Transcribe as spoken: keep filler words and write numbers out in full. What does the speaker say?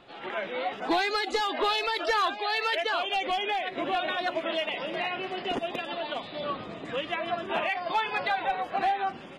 कोई मत जाओ, कोई मत जाओ, कोई मत जाओ, कोई नहीं, कोई नहीं, रुको आगे आगे पकड़ लेने, कोई आगे मत जाओ, कोई आगे मत जाओ, कोई आगे मत जाओ, अरे कोई मत जाओ,